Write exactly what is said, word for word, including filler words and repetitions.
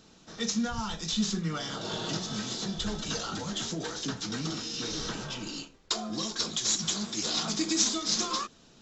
It's not. It's just a new app. Disney Zootopia. March fourth through three. Rated P G. Welcome to Zootopia. I think this is our stop.